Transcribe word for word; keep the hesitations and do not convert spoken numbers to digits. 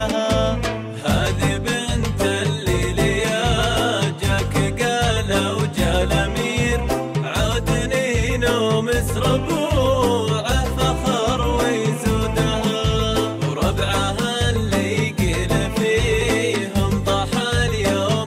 هذه بنت الليل يا جاك قالوا جال امير عودني نوم ربوعه فخر ويزودها وربعها اللي يقيل فيهم ضحى اليوم